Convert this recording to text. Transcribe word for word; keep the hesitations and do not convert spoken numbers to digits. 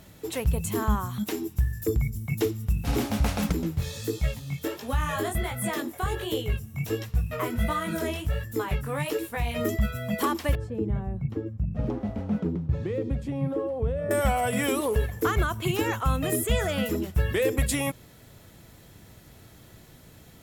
Electric guitar. Wow, doesn't that sound funky? And finally, my great friend, Papa Chino. Baby Chino, where are you? I'm up here on the ceiling. Baby Chino.